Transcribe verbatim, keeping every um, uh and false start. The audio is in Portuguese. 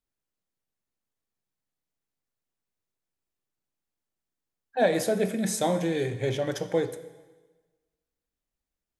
É, isso é a definição de região metropolitana.